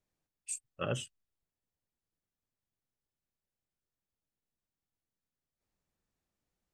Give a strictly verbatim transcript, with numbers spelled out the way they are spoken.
Süper.